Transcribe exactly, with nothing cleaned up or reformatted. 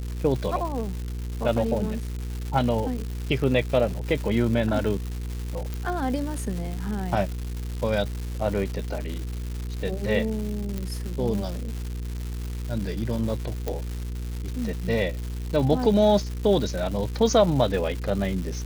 京都の北の方にあの、はい、貴船からの結構有名なルート、はい、あありますね、はい、はい、そうやって歩いてたりしてて、そうなんなんでいろんなとこ行ってて、うん、でも僕もそうですね、あの登山までは行かないんです